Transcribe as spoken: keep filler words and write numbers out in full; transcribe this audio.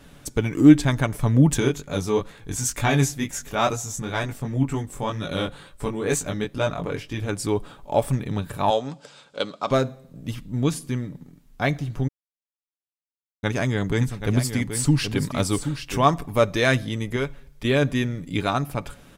bei den Öltankern vermutet. Also es ist keineswegs klar, das ist eine reine Vermutung von, äh, von U S-Ermittlern, aber es steht halt so offen im Raum. Ähm, aber ich muss dem eigentlichen Punkt gar nicht eingegangen bringen, da müsst ihr zustimmen. Also zustimmen. Trump war derjenige, der den Iran-Vertrag